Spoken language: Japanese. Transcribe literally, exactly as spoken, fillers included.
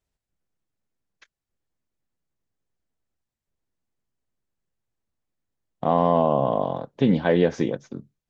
ああ、手に入りやすいやつ。